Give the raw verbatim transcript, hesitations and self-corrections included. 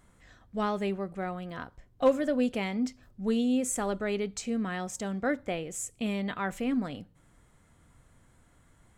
while they were growing up. Over the weekend, we celebrated two milestone birthdays in our family.